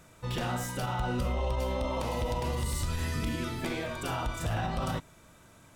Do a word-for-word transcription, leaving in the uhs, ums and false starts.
Kasta loss, ni vet att tävla.